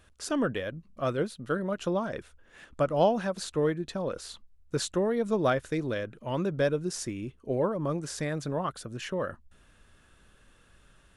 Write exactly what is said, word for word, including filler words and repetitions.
Some are dead, others very much alive, but all have a story to tell us, the story of the life they led on the bed of the sea or among the sands and rocks of the shore.